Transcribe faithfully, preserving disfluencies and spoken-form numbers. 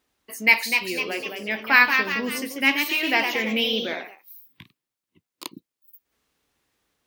It's next to you, like in your classroom. Who sits next to you? That's your neighbor.